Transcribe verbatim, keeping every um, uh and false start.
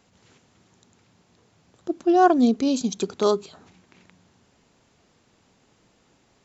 популярные песни в тик токе